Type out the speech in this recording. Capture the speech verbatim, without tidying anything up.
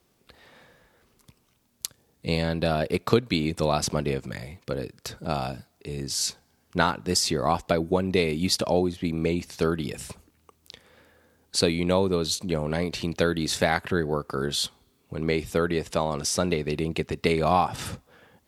And uh, it could be the last Monday of May, but it uh, is not this year, off by one day. It used to always be May thirtieth. So you know those, you know, nineteen thirties factory workers, when May thirtieth fell on a Sunday, they didn't get the day off.